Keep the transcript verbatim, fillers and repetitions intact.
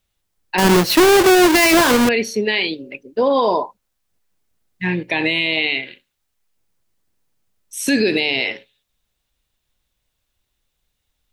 あの、衝動買いはあんまりしないんだけど、なんかね、すぐね、